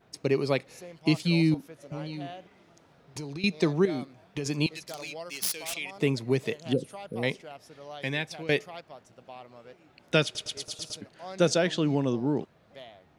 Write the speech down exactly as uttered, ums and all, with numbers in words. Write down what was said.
but it was like, if you, when you delete the root, does it need to delete the associated things with it? Yes. Right? And that's what... That's, that's actually one of the rules.